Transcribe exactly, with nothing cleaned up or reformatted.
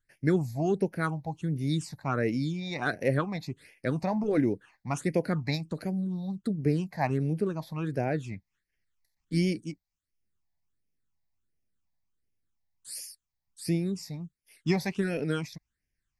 Meu vô tocava um pouquinho disso, cara, e é, é realmente, é um trambolho, mas quem toca bem, toca muito bem, cara, e é muito legal a sonoridade. E, e- sim, sim. E eu sei que não, não é um instrumento.